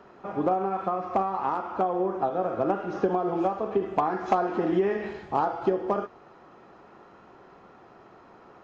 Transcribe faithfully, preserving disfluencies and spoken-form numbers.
खुदा ना खास्ता आपका वोट अगर गलत इस्तेमाल होगा तो फिर पांच साल के लिए आपके ऊपर